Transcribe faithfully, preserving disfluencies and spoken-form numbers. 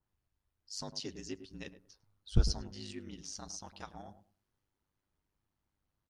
Sentier des Épinettes, soixante-dix-huit mille cinq cent quarante